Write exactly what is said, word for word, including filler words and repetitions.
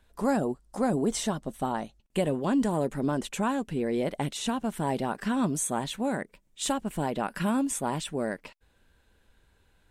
Grow, grow with Shopify. Get a one dollar per month trial period at shopify.com slash work. Shopify.com slash work.